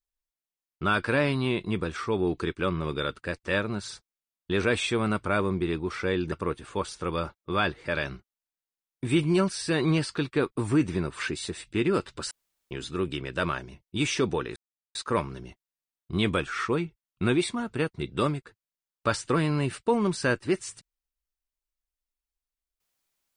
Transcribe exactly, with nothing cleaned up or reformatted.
На окраине небольшого укрепленного городка Тернес, лежащего на правом берегу Шельда против острова Вальхерен, виднелся несколько выдвинувшийся вперед по сравнению с другими домами, еще более скромными, небольшой, но весьма опрятный домик, построенный в полном соответствии